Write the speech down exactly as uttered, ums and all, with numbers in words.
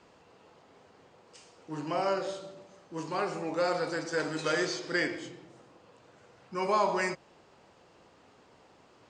Os mais, os mais vulgares até servem para esses pretos. Não vão aguentar.